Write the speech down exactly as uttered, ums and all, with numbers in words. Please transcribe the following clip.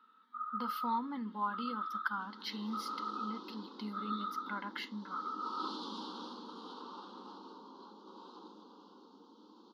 The form and body of the car changed little during its production run.